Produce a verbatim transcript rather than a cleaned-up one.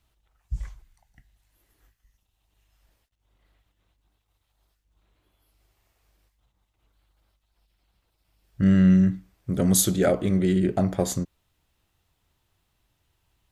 Hm. Und da musst du die auch irgendwie anpassen.